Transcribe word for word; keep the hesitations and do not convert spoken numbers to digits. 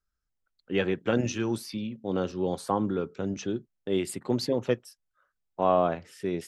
Il y avait plein de jeux aussi, on a joué ensemble, plein de jeux et c'est comme si en fait ouais, ouais, c'est